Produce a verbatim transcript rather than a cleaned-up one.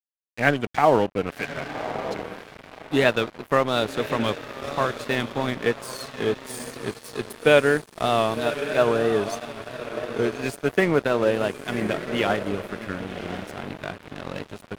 Adding the power will benefit them. Yeah, the from a so from a park standpoint, it's it's it's it's better. Um, L A is just the thing with L A. Like, I mean, the, the ideal fraternity and signing back in L A. Just the